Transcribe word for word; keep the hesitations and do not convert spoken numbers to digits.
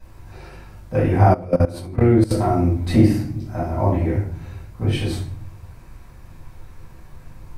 that you have uh, some grooves and teeth uh, on here, which is